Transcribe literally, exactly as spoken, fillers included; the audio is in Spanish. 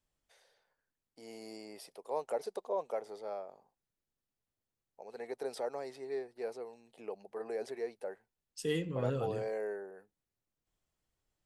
Y si toca bancarse, toca bancarse. O sea, vamos a tener que trenzarnos ahí si llega a ser un quilombo, pero lo ideal sería evitar Sí, me parece para válido. poder